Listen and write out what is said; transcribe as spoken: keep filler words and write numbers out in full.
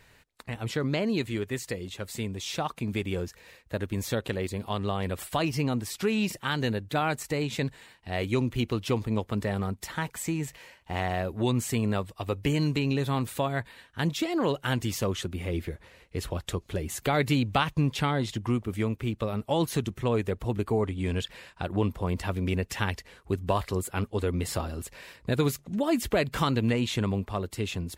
I'm sure many of you at this stage have seen the shocking videos that have been circulating online of fighting on the street and in a Dart station, uh, young people jumping up and down on taxis, uh, one scene of, of a bin being lit on fire, and general antisocial behaviour is what took place. Gardaí baton charged a group of young people and also deployed their public order unit at one point, having been attacked with bottles and other missiles. Now, there was widespread condemnation among politicians,